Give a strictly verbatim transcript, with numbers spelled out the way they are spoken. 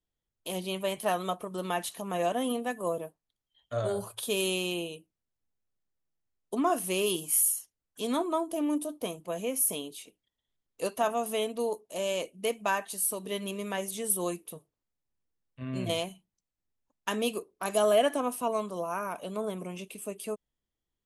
E a gente vai entrar numa problemática maior ainda agora. Ah, Porque uma vez, e não, não tem muito tempo, é recente, eu tava vendo é, debates sobre anime mais dezoito, hum, né? Amigo, a galera tava falando lá, eu não lembro onde que foi que eu.